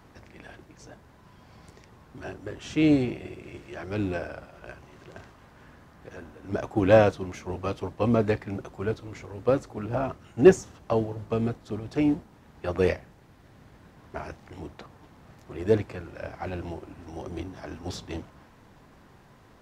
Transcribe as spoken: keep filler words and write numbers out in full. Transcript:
قالت لي لا الإنسان ما شيء يعمل يعني المأكولات والمشروبات، ربما ذاك المأكولات والمشروبات كلها نصف أو ربما الثلثين يضيع مع المدة. ولذلك على المؤمن على المسلم